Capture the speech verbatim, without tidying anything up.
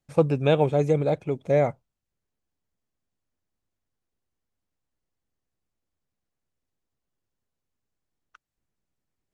فضي دماغه ومش عايز يعمل اكل وبتاع.